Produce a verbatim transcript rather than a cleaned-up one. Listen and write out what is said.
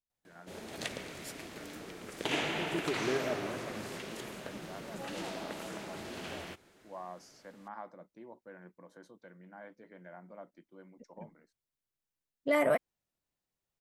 o a ser más atractivos, pero en el proceso termina este generando la actitud de muchos hombres. Claro.